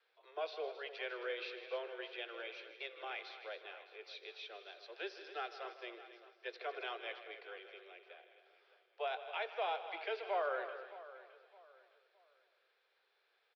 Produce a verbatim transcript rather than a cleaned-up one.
muscle regeneration, bone regeneration in mice right now. It's, it's shown that. So this is not something that's coming out next week or anything like that. But I thought because of our